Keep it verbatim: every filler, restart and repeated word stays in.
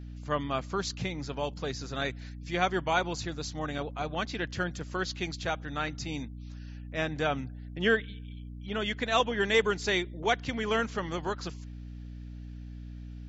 from uh, First Kings of all places. And I, if you have your Bibles here this morning, I, I want you to turn to First Kings chapter nineteen. And um, and you're, you know, you can elbow your neighbor and say, what can we learn from the works of